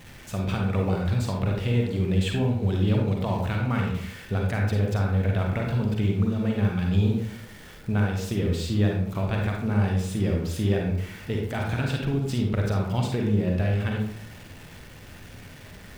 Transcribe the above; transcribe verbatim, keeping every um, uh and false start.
สัมพันธ์ระหว่างทั้งสองประเทศอยู่ในช่วงหัวเลี้ยวหัวต่อครั้งใหม่หลังการเจรจาในระดับรัฐมนตรีเมื่อไม่นานมานี้นายเสี่ยวเซียนขออภัยครับนายเสี่ยวเซียนเอกอัครราชทูตจีนประจำออสเตรเลียได้ให้